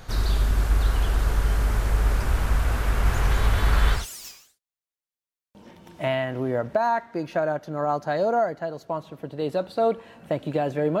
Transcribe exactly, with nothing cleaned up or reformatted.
And we are back. Big shout out to Noral Toyota, our title sponsor for today's episode. Thank you guys very much.